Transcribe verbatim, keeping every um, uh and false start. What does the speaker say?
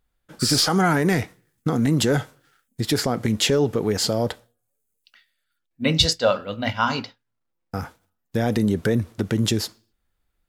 He's a samurai, isn't he? Not a ninja. He's just like being chilled, but with a sword. Ninjas don't run, they hide. Ah, they hide in your bin, the bingers.